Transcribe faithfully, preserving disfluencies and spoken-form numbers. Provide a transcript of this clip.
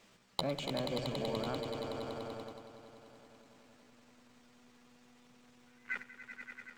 Don't you know there's a war on?